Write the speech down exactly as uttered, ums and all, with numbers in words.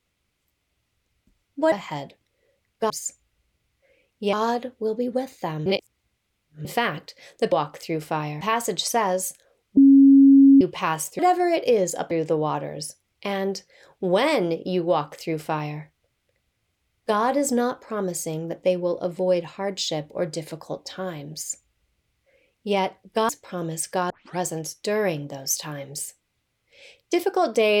What ahead goes. God will be with them. In fact, the walk through fire passage says, you pass through whatever it is up through the waters, and when you walk through fire. God is not promising that they will avoid hardship or difficult times. Yet God's promise God's presence during those times. Difficult days